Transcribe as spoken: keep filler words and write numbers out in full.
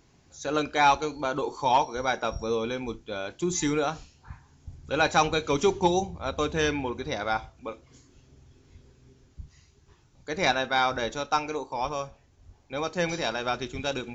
sẽ nâng cao cái độ khó của cái bài tập vừa rồi lên một uh, chút xíu nữa. Đấy là trong cái cấu trúc cũ à, tôi thêm một cái thẻ vào. Cái thẻ này vào để cho tăng cái độ khó thôi. Nếu mà thêm cái thẻ này vào thì chúng ta được